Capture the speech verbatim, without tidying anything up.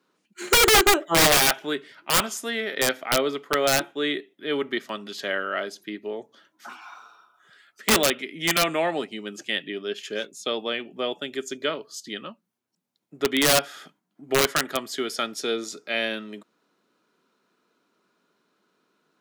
Pro athlete. Honestly, if I was a pro athlete, it would be fun to terrorize people. Be like, you know, normal humans can't do this shit, so they, they'll think it's a ghost, you know? The B F boyfriend comes to his senses and